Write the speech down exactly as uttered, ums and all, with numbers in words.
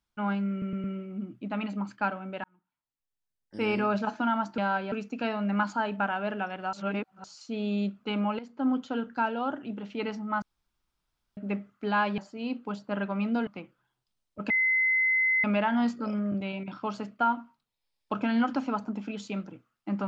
en, y también es más caro en verano. Pero mm. es la zona más turística y donde más hay para ver, la verdad. Si te molesta mucho el calor y prefieres más de playa así, pues te recomiendo el té. Porque en verano es donde mejor se está, porque en el norte hace bastante frío siempre. Entonces